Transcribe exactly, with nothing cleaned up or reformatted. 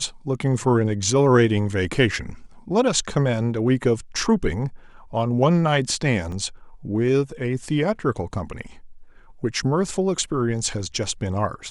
looking for an exhilarating vacation, let us commend a week of trooping on one-night stands with a theatrical company, which mirthful experience has just been ours.